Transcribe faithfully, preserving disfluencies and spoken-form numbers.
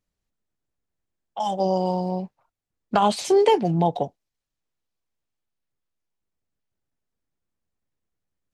어, 나 순대 못 먹어.